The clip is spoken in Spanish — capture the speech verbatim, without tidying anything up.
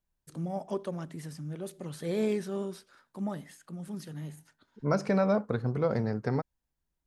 ¿Es como automatización de los procesos? ¿Cómo es? ¿Cómo funciona esto? Más que nada, por ejemplo, en el tema